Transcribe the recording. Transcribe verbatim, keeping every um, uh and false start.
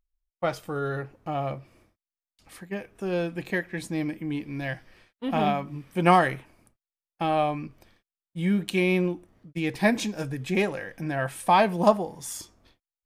quest for uh, I forget the the character's name that you meet in there, mm-hmm. um, Venari. Um, you gain the attention of the jailer, and there are five levels